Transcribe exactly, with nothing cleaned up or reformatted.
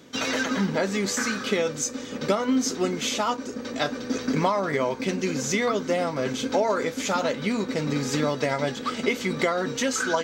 As you see, kids, guns when shot at Mario can do zero damage, or if shot at you can do zero damage if you guard just like